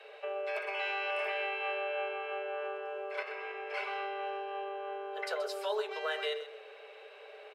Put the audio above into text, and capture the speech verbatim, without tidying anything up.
until it's fully blended.